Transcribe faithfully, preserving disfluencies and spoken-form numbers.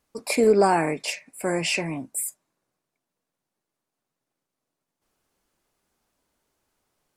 Too large for assurance.